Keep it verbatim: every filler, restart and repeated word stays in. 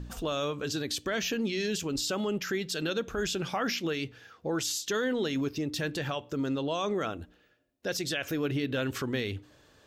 Tough love is an expression used when someone treats another person harshly or sternly with the intent to help them in the long run. That's exactly what he had done for me.